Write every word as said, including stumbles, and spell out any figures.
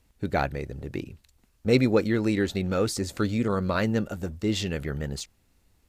who God made them to be. Maybe what your leaders need most is for you to remind them of the vision of your ministry.